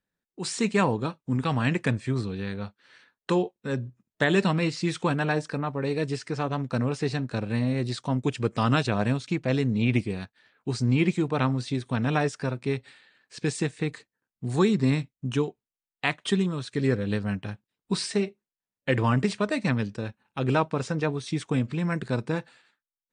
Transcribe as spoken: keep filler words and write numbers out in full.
اس سے کیا ہوگا، ان کا مائنڈ کنفیوز ہو جائے گا. تو پہلے تو ہمیں اس چیز کو انالائز کرنا پڑے گا، جس کے ساتھ ہم کنورسیشن کر رہے ہیں یا جس کو ہم کچھ بتانا چاہ رہے ہیں اس کی پہلے نیڈ کیا ہے. اس نیڈ کے اوپر ہم اس چیز کو انالائز کر کے اسپیسیفک وہی دیں جو ایکچولی میں اس کے لیے ریلیونٹ ہے. اس سے ایڈوانٹیج پتہ ہے کیا ملتا ہے؟ اگلا پرسن جب اس چیز کو امپلیمنٹ کرتا ہے